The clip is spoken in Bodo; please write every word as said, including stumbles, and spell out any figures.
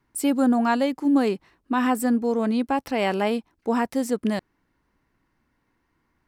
जेबो नङालै गुमै, माहाजोन बर'नि बाथ्रायालाय बहाथो जोबनो.